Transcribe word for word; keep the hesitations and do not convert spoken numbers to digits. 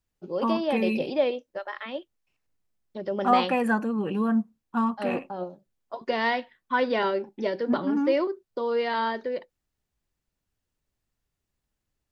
Gửi cái Ok, ờ, địa chỉ đi rồi bà ấy, rồi tụi mình ok, bàn. giờ tôi gửi luôn. Ok. Ừ, ừ, ok. Thôi giờ giờ tôi Ừ, ừ. bận xíu, tôi ờ, tôi